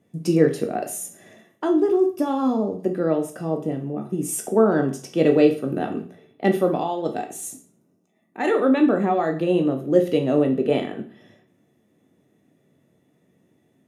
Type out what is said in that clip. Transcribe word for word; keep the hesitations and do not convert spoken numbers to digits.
dear to us. A little doll, the girls called him while he squirmed to get away from them, and from all of us. I don't remember how our game of lifting Owen began.